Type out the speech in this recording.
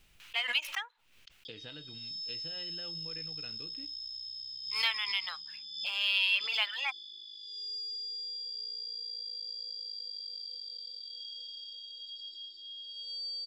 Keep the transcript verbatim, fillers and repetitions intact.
¿La has visto? ¿Esa, la de un, ¿Esa es la de un moreno grandote? No, no, no, no. Eh, Milagro en la...